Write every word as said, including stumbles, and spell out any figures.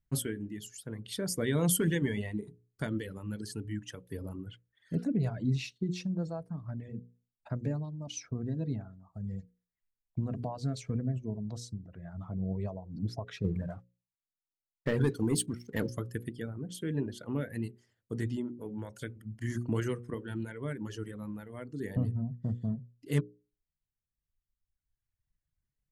söyledin diye suçlanan kişi asla yalan söylemiyor yani. Pembe yalanlar dışında büyük çaplı yalanlar. E tabii ya, ilişki içinde zaten hani pembe yalanlar söylenir yani. Hani bunları bazen söylemek zorundasındır yani. Hani o yalan, ufak şeylere. Evet, o mecbur. Yani ufak tefek yalanlar söylenir ama hani o dediğim o matrak büyük majör problemler var, majör yalanlar vardır Hı yani. hı hı. Hı. En